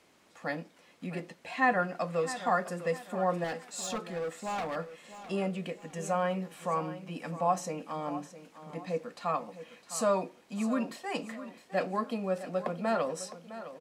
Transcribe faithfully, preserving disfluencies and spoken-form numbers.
print, you get the pattern of those hearts as they form that circular flower, and you get the design from the embossing on the paper towel. So you wouldn't think that working with liquid metals